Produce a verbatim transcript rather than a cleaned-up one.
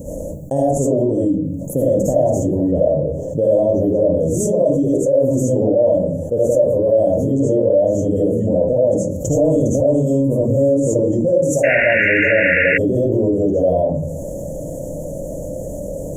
absolutely fantastic rebounder that Andre Drummond is. It seemed like he gets every single one that's up for grabs. He was able to actually get a few more points. twenty and twenty game from him, so you couldn't stop Andre Drummond, but they did do a good job.